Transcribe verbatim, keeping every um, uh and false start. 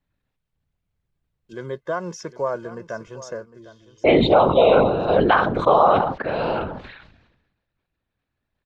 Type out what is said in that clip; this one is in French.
Le méthane, c'est quoi le méthane? Je ne sais pas. C'est genre euh, la drogue. euh,